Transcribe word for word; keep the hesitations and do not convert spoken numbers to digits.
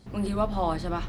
มึงคิดว่าพอใช่ปะ